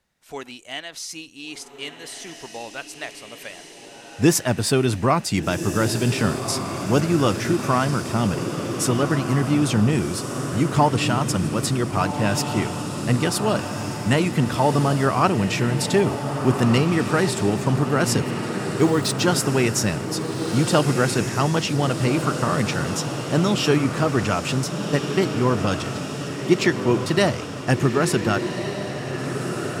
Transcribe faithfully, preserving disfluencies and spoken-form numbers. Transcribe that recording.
for the N F C East in the Super Bowl. That's next on The Fan. This episode is brought to you by Progressive Insurance. Whether you love true crime or comedy, celebrity interviews or news, you call the shots on what's in your podcast queue. And guess what? Now you can call them on your auto insurance too with the Name Your Price tool from Progressive. It works just the way it sounds. You tell Progressive how much you want to pay for car insurance, and they'll show you coverage options that fit your budget. Get your quote today at progressive dot com.